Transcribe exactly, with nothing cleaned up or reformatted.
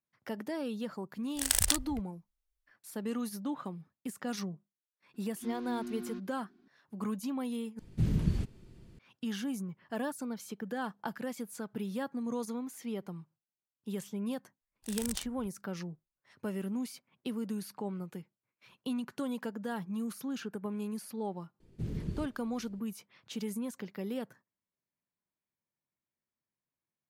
Когда я ехал к ней, то думал, соберусь с духом и скажу. Если она ответит «да», в груди моей и жизнь раз и навсегда окрасится приятным розовым светом. Если нет, я ничего не скажу, повернусь и выйду из комнаты. И никто никогда не услышит обо мне ни слова. Только, может быть, через несколько лет